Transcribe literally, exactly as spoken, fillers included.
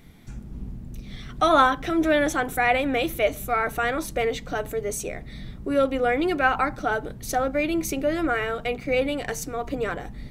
Hola, come join us on Friday, May fifth for our final Spanish club for this year. We will be learning about our club, celebrating Cinco de Mayo, and creating a small piñata.